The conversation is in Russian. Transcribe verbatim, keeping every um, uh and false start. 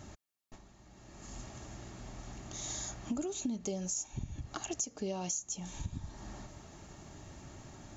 грустный дэнс артик и асти